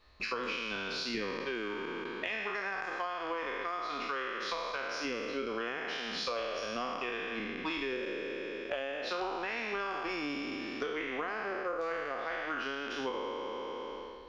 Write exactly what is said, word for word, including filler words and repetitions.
C O two, and we're going to have to find a way to concentrate or suck that C O two to the reaction sites and not get it depleted. And so it may well be that we'd rather provide the hydrogen to a